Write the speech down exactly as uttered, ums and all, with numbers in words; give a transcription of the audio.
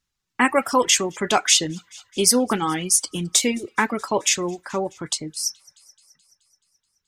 Agricultural production is organised in two agricultural cooperatives.